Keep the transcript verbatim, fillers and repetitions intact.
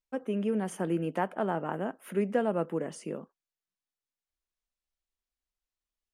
l'aigua tingui una salinitat elevada fruit de l'evaporació.